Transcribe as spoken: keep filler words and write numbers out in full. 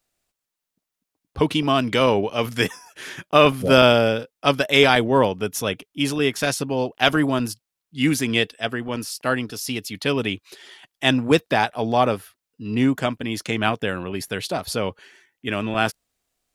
Pokemon Go of the of yeah. the of the A I world that's like easily accessible. Everyone's using it. Everyone's starting to see its utility. And with that, a lot of new companies came out there and released their stuff. So, you know, in the last